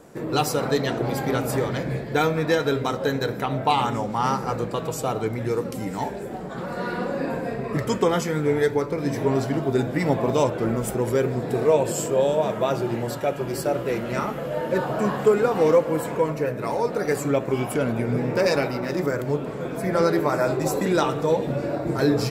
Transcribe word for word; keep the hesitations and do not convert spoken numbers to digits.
La Sardegna come ispirazione, dà un'idea del bartender campano ma adottato sardo Emilio Rocchino. Il tutto nasce nel duemilaquattordici con lo sviluppo del primo prodotto, il nostro vermouth rosso a base di moscato di Sardegna, e tutto il lavoro poi si concentra oltre che sulla produzione di un'intera linea di vermouth fino ad arrivare al distillato, al